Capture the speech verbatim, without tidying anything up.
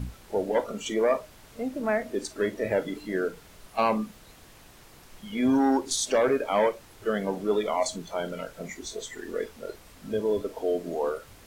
Well, welcome, Sheila. Thank you, Mark. It's great to have you here. Um, you started out during a really awesome time in our country's history, right in the middle of the Cold War.